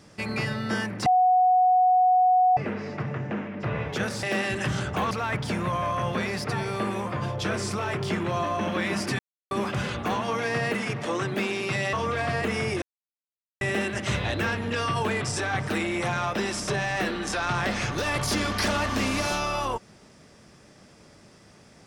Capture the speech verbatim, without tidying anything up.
Just in, like you always do, just like you always do. Already pulling me in, already in, and I know exactly how this ends. I let you cut me off.